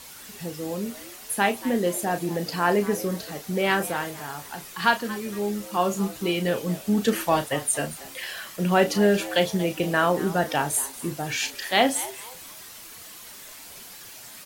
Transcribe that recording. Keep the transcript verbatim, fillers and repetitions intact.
Die Person zeigt Melissa, wie mentale Gesundheit mehr sein darf als Atemübungen, Pausenpläne und gute Vorsätze. Und heute sprechen wir genau über das, über Stress,